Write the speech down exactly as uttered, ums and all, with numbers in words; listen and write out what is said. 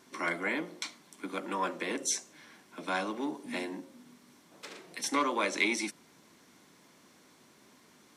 program. We've got nine beds available, and it's not always easy